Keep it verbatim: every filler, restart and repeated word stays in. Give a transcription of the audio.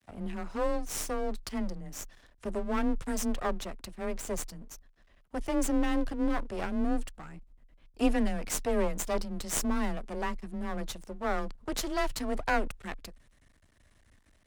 in her whole-souled tenderness for the one present object of her existence, were things a man could not be unmoved by, even though experience led him to smile at the lack of knowledge of the world which had left her without practical